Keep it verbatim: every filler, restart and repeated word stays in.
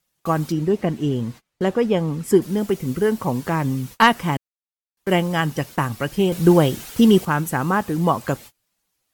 กรจีนด้วยกันเองแล้วก็ยังสืบเนื่องไปถึงเรื่องของการอ้าแขนแรงงานจากต่างประเทศด้วยที่มีความสามารถหรือเหมาะกับ